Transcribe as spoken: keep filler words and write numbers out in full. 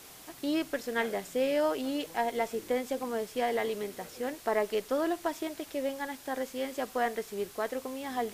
y personal de aseo y la asistencia, como decía, de la alimentación, para que todos los pacientes que vengan a esta residencia puedan recibir cuatro comidas al día.